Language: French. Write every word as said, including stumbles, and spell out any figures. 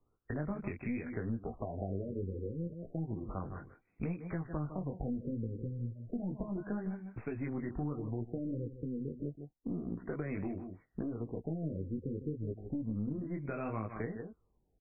C'est d'abord que Q est reconnu pour faire valoir des valeurs sans vous les prendre. Mais quand je pensais à votre commission bancaire, tu sais, dans le temps à l'école, vous faisiez vos dépôts avec vos sommes avec ces minutes, là. C'était bien beau. Mais avec le temps, j'ai collecté beaucoup de milliers de dollars en frais.